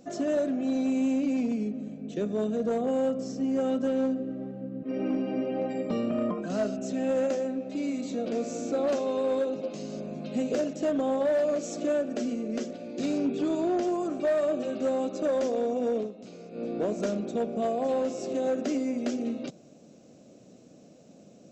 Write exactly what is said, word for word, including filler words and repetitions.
ترمی که واحدات زیاده، هر ترم پیش استاد هی التماس کردی اینجور واحداتو، بازم تو پاس کردی.